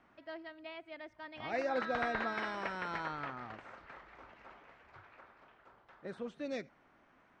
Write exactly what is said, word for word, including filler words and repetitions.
斉藤ひろみです。よろしくお願いします。はい、よろしくお願いします。えそしてね、